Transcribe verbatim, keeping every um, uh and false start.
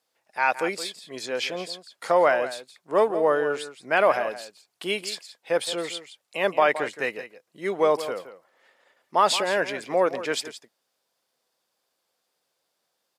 Athletes, musicians, co-eds, road warriors, metalheads, geeks, hipsters, and bikers dig it. You will too. Monster Energy is more than just a